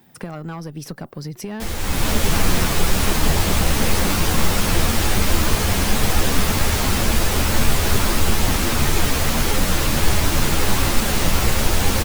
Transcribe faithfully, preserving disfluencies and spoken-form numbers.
Ale naozaj vysoká pozícia.